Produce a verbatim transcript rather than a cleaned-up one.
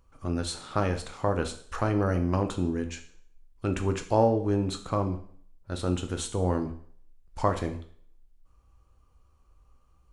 on this highest, hardest primary mountain ridge, unto which all winds come as unto the storm, parting.